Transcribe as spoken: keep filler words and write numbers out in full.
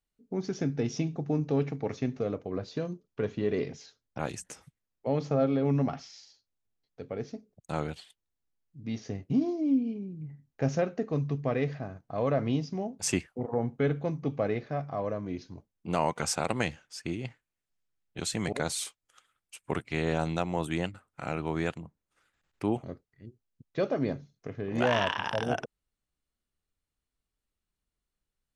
Un sesenta y cinco punto ocho por ciento de la población prefiere eso. Ahí está. Vamos a darle uno más. ¿Te parece? A ver. Dice, "¡Ih! ¿Casarte con tu pareja ahora mismo Sí. o romper con tu pareja ahora mismo?" No, casarme, sí. Yo sí me Oh, caso. Pues porque andamos bien al gobierno. ¿Tú? ok. Yo también preferiría tratar de... Ah,